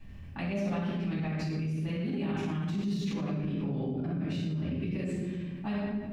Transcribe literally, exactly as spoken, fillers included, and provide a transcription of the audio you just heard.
I guess what I keep coming back to is they really are trying to destroy people emotionally, because I